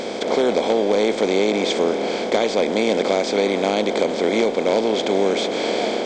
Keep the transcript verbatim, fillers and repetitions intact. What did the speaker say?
cleared the whole way for the eighties for guys like me in the class of eighty-nine to come through. He opened all those doors